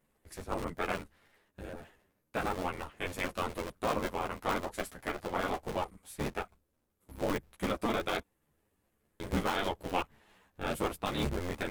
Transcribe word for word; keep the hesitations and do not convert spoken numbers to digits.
Salmenperän tänä vuonna ensi iltaan tullut Talvivaaran kaivoksesta kertova elokuva. Siitä voit kyllä todeta, että hyvä elokuva. Suorastaan ihme, miten